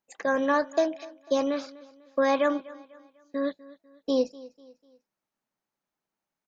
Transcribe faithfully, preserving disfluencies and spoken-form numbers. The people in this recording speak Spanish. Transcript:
desconocen quiénes fueron sus discípulos.